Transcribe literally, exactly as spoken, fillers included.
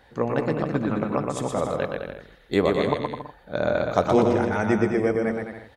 ප්‍රමාණයක් අපිට දිනන්න පුළුවන් කිසිම කරදරයක් නැහැ. ඒ වගේම කතෝලික අනාදී දෙවිවරුන්